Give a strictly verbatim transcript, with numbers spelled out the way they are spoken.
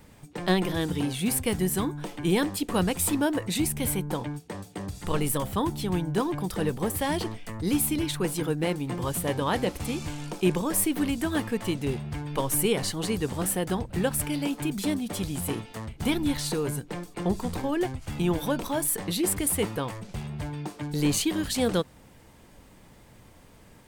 Un grain de riz jusqu'à deux ans et un petit pois maximum jusqu'à sept ans. Pour les enfants qui ont une dent contre le brossage, laissez-les choisir eux-mêmes une brosse à dents adaptée et brossez-vous les dents à côté d'eux. Pensez à changer de brosse à dents lorsqu'elle a été bien utilisée. Dernière chose, on contrôle et on rebrosse jusqu'à sept ans. Les chirurgiens dentistes